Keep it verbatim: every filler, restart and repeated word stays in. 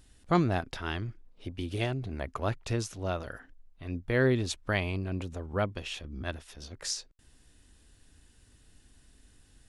From that time he began to neglect his leather, and buried his brain under the rubbish of metaphysics.